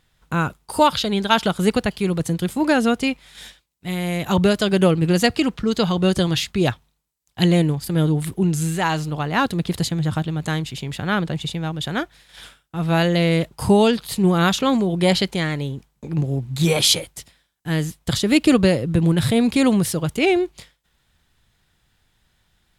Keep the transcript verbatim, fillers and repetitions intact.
הכוח שנדרש להחזיק אותה כאילו בצנטריפוגה הזאת, הרבה יותר גדול. בגלל זה כאילו פלוטו הרבה יותר משפיע עלינו. זאת אומרת, הוא, הוא זז נורא לאט, הוא מקיף את השמש אחת ל-מאתיים ושישים שנה, מאתיים ושישים וארבע שנה, אבל כל תנועה שלו מורגשת, יעני, מורגשת. אז תחשבי כאילו במונחים כאילו מסורתיים,